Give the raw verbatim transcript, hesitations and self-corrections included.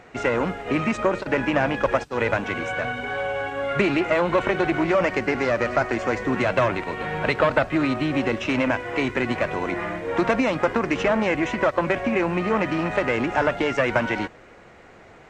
Il discorso del dinamico pastore evangelista. Billy è un goffredo di buglione che deve aver fatto i suoi studi ad Hollywood. Ricorda più i divi del cinema che i predicatori. Tuttavia in quattordici anni è riuscito a convertire un milione di infedeli alla chiesa evangelista.